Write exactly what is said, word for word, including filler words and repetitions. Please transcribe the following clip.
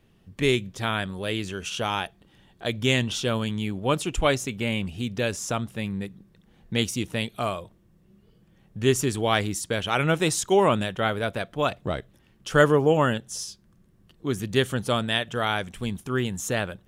big-time laser shot, again showing you once or twice a game he does something that makes you think, oh, this is why he's special. I don't know if they score on that drive without that play. Right. Trevor Lawrence was the difference on that drive between three and seven.